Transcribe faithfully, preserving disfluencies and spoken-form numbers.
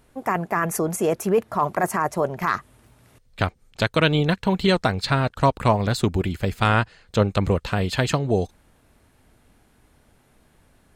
ป้องกันการสูญเสียชีวิตของประชาชนค่ะครับจากกรณีนักท่องเที่ยวต่างชาติครอบครองและสูบบุหรี่ไฟฟ้าจนตำรวจไทยใช้ช่องโหว่